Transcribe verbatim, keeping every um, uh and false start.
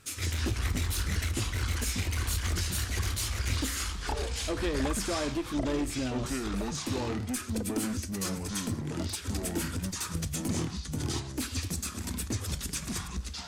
Okay, let's try a different bass now. Okay, let's try a different bass now. Okay, let's try a different bass now.